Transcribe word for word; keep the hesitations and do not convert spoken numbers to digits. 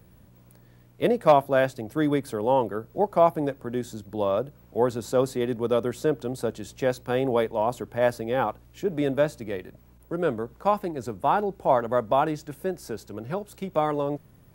Any cough lasting three weeks or longer, or coughing that produces blood or is associated with other symptoms such as chest pain, weight loss, or passing out, should be investigated. Remember, coughing is a vital part of our body's defense system and helps keep our lungs